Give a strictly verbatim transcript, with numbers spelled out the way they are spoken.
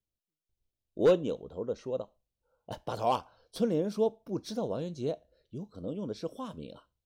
我扭头的说道：“哎，把头啊，村里人说不知道王元杰，有可能用的是化名啊，